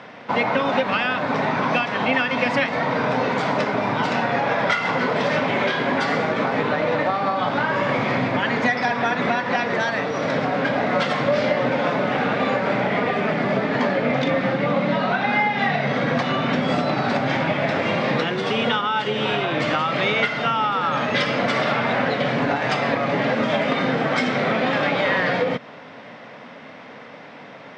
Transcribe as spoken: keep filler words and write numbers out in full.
देखता हूँ कि भाया उनका नल्ली नारी कैसा है। पानी चेक कर, पानी बात क्या विचार है। नल्ली नारी जावेद का